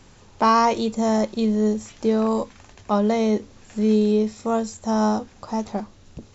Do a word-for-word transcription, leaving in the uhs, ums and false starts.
but it is still only the first quarter.